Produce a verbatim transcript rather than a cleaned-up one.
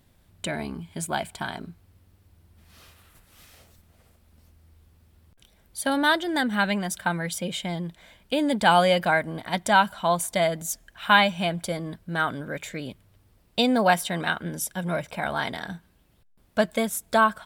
during his lifetime. So imagine them having this conversation in the Dahlia Garden at Doc Halstead's High Hampton Mountain Retreat in the Western Mountains of North Carolina. But this Doc